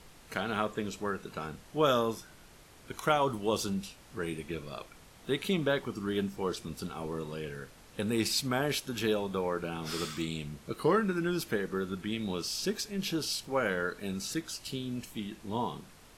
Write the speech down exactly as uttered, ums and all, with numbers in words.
kind of how things were at the time. Well, the crowd wasn't ready to give up. They came back with reinforcements an hour later, and they smashed the jail door down with a beam. According to the newspaper, the beam was six inches square and sixteen feet long.